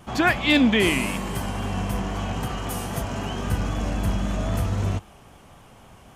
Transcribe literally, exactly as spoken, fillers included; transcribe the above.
to Indy.